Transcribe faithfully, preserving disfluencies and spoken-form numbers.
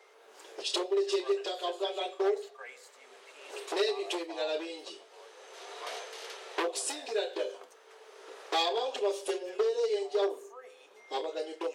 ekitongole ky'ebyettaka Buganda Gold n'ebintu ebirala bingi. Okusingira ddala abantu baffe mu mbeera ey'enjawulo abaganyuddwa